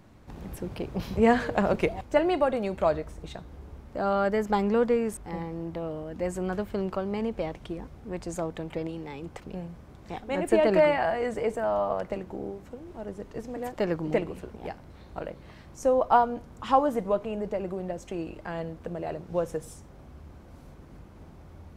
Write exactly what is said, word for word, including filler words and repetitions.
It's okay. Yeah, okay. Tell me about your new projects, Isha. Uh, there's Bangalore Days and uh, there's another film called Maine Pyar Kiya, which is out on twenty-ninth May. Mm. Yeah, Maine Pyar Kiya is, is a Telugu film or is it is Malayalam? Telugu movie. Telugu film, yeah. yeah. All right. So, um, how is it working in the Telugu industry and the Malayalam versus?